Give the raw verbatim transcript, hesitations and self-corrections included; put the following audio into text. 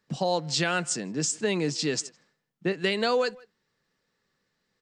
Paul Johnson. This thing is just, they, they know what